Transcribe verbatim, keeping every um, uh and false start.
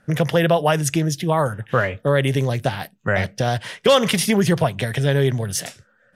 and complain about why this game is too hard, right, or anything like that. Right. But uh, go on and continue with your point, Garrett, because I know you had more to say.